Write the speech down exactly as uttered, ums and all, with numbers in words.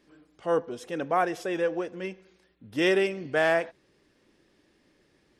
purpose. Can the body say that with me? Getting back